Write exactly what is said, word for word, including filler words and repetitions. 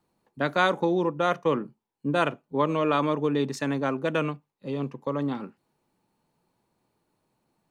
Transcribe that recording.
Dakar ko wuro dartol Ndar wonno laamorgo leydi Sénégal gadano e yonto kolonial.